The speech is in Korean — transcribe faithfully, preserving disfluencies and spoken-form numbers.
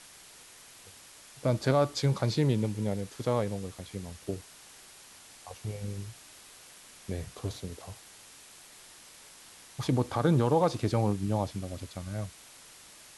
일단 제가 지금 관심이 있는 분야는 투자 이런 거에 관심이 많고, 나중에, 네, 그렇습니다. 혹시 뭐 다른 여러 가지 계정을 운영하신다고 하셨잖아요.